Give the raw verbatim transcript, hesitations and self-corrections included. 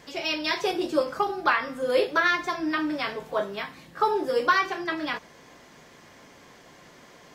Cho em nhá, trên thị trường không bán dưới ba trăm năm mươi ngàn một quần nhá. Không dưới ba trăm năm mươi ngàn.